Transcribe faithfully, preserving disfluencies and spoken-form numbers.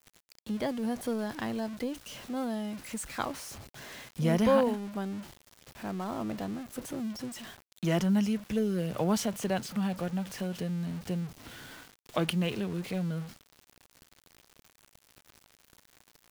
Ida, du har taget I Love Dick med Chris Kraus. Ja, det har jeg. Man hører meget om i Danmark for tiden, synes jeg. Ja, den er lige blevet oversat til dansk. Nu har jeg godt nok taget den, den originale udgave med.